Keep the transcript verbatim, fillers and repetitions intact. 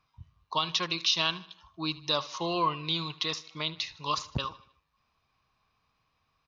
Contradiction with the four New Testament Gospels.